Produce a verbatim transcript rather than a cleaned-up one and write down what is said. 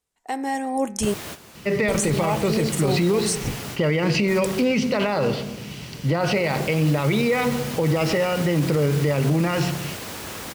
Siete artefactos explosivos que habían sido instalados, ya sea en la vía o ya sea dentro de algunas